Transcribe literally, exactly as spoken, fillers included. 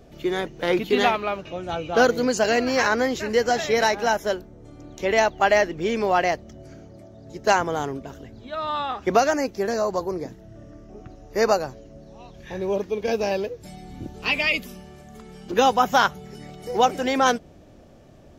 तर तुम्ही सगळ्यांनी आनंद शिंदेचा शेर ऐकला असेल, खेड्या पाड्यात भीम वाड्यात तिथं आम्हाला आणून टाकलंय. हे बघा ना, खेडेगाव बघून घ्या, हे बघा. आणि वरतून काय झालं, ग बसा वरतून इमान